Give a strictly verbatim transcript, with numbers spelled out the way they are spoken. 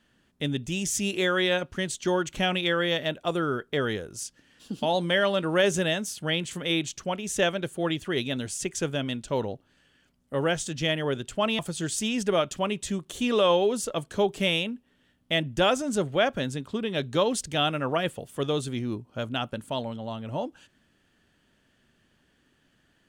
in the D C area, Prince George County area, and other areas. All Maryland residents range from age twenty-seven to forty-three. Again, there's six of them in total. Arrested January the twentieth. Officer seized about twenty-two kilos of cocaine and dozens of weapons, including a ghost gun and a rifle, for those of you who have not been following along at home.